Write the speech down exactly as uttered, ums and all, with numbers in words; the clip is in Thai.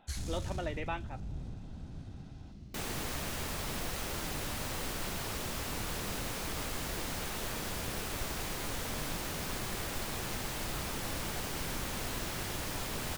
แล้วทำอะไรได้บ้างครับ